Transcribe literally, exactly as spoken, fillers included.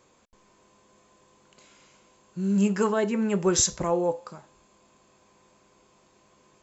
не говори мне больше про okko